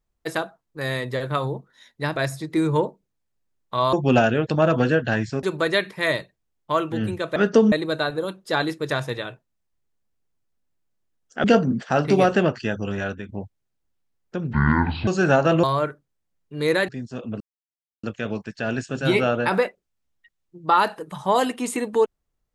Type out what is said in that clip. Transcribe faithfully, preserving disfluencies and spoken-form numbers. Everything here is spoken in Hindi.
ऐसा अ, जगह हो जहाँ पे स्थिति हो। और तो बुला रहे हो, तुम्हारा बजट ढाई सौ। जो बजट है हॉल हम्म बुकिंग का, अबे तुम, पहले बता दे रहा हूँ, चालीस पचास हजार। अब क्या फालतू ठीक है। बातें मत किया करो यार, देखो तुम डेढ़ सौ से ज्यादा लोग, और मेरा तीन सौ, मतलब क्या बोलते, चालीस पचास ये हजार है। अबे बात हॉल की सिर्फ बोल